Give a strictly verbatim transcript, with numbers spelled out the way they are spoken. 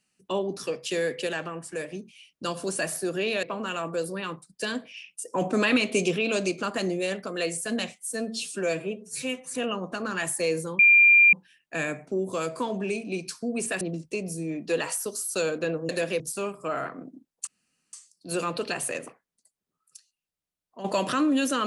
autre que, que la vente fleurie. Donc, il faut s'assurer de répondre à leurs besoins en tout temps. On peut même intégrer là, des plantes annuelles comme l'Alyssum maritime qui fleurit très, très longtemps dans la saison euh, pour euh, combler les trous et sa disponibilité du, de la source de, de répture euh, durant toute la saison. On comprend de mieux en